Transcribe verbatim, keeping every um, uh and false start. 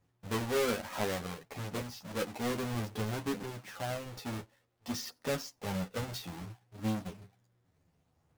They were, however, convinced that Gordon was deliberately trying to disgust them into reading.